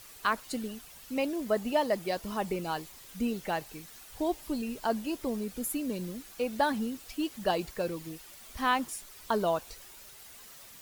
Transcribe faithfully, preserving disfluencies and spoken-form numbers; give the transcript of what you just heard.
Actually ਮੈਨੂੰ ਵਧੀਆ ਲੱਗਿਆ ਤੁਹਾਡੇ ਨਾਲ ਡੀਲ ਕਰਕੇ, ਹੋਪਫੁਲੀ ਅੱਗੇ ਤੋਂ ਵੀ ਤੁਸੀਂ ਮੈਨੂੰ ਇੱਦਾਂ ਹੀ ਠੀਕ ਗਾਈਡ ਕਰੋਗੇ। Thanks a lot.